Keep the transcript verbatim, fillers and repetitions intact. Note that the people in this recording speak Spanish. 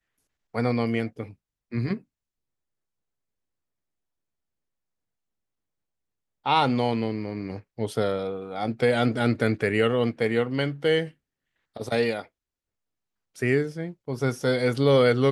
Bueno, no miento. Ujú. Ah, no, no, no, no. O sea, ante, ante, ante anterior o anteriormente, o sea, ya. Sí, sí, sí. Pues es, es lo, es lo